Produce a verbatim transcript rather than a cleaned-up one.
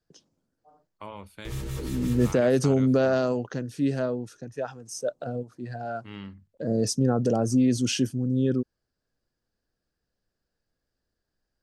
اه فاكر، عارفها بتاعتهم الافلام بقى، دي. وكان فيها وكان فيها احمد السقا، وفيها امم. آه، ياسمين عبد العزيز والشريف منير.